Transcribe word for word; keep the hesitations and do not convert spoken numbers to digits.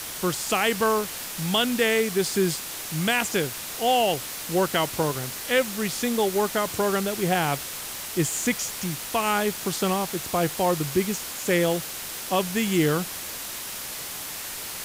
for Cyber Monday. This is massive. All workout programs, every single workout program that we have is sixty-five percent off. It's by far the biggest sale of the year.